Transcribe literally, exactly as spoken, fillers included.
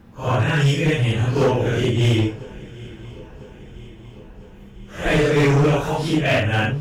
ก่อนหน้านี้ก็ยังเห็นทั้งตัวปกติดีใครจะไปรู้ว่าเขาคิดแบบนั้น